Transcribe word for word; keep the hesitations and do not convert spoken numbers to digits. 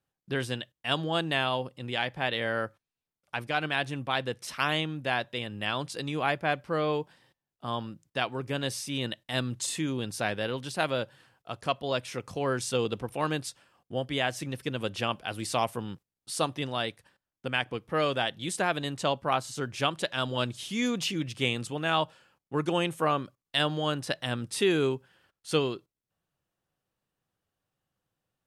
There's an M one now in the iPad Air. I've got to imagine by the time that they announce a new iPad Pro, um, that we're going to see an M two inside that. It'll just have a, a couple extra cores, so the performance won't be as significant of a jump as we saw from something like the MacBook Pro that used to have an Intel processor, jump to M one, huge, huge gains. Well, now we're going from M one to M two, so